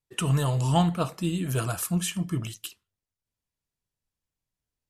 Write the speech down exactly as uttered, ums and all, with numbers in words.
tourné en grande partie vers la fonction publique.